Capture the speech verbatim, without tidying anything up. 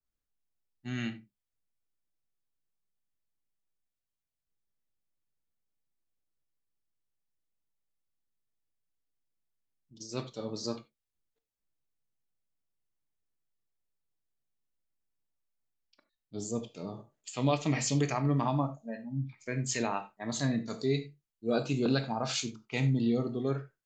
امم. بالظبط، اه بالظبط. بالظبط اه، فهم اصلا بحسهم بيتعاملوا معاهم على انهم حرفيا سلعه. يعني مثلا انت ايه دلوقتي بيقول لك معرفش بكام مليار دولار